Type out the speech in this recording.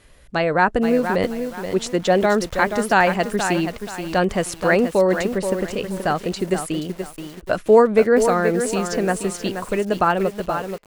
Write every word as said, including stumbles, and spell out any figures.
By a rapid movement, which the gendarme's practiced eye had perceived, Dantès sprang forward to precipitate himself into the sea, but four vigorous arms seized him as his feet quitted the bottom of the boat.